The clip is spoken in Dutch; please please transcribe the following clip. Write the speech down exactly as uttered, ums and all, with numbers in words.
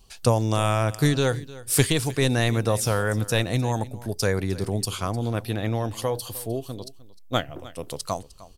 Dan uh, kun je er vergif op innemen dat er meteen enorme complottheorieën er rond te gaan. Want dan heb je een enorm groot gevolg. En dat, nou ja, dat, dat, dat kan.